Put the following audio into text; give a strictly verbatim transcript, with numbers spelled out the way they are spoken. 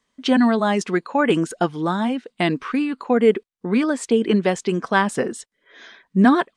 generalized recordings of live and pre-recorded real estate investing classes, not